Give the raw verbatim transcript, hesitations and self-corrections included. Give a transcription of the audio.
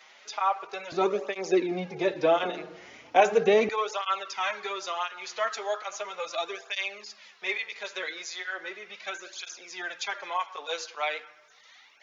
top, but then there's other things that you need to get done. And as the day goes on, the time goes on, you start to work on some of those other things, maybe because they're easier, maybe because it's just easier to check them off the list, right?